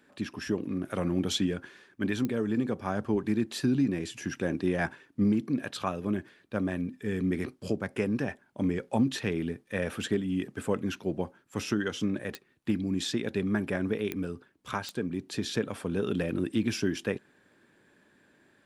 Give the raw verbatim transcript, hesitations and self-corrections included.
diskussionen, er der nogen, der siger. Men det, som Gary Lineker peger på, det er det tidlige Nazi-Tyskland. Det er midten af trediverne, da man øh, med propaganda og med omtale af forskellige befolkningsgrupper forsøger sådan at dæmonisere dem, man gerne vil af med, presse dem lidt til selv at forlade landet, ikke søge stat.